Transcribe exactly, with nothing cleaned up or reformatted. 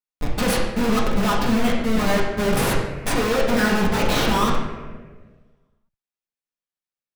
just walking it was, was cool, and I was like shocked.